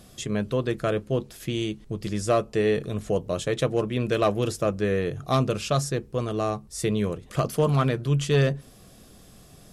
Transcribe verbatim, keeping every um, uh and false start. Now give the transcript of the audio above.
și metode care pot fi utilizate în fotbal. Și aici vorbim de la vârsta de under șase până la seniori. Platforma ne duce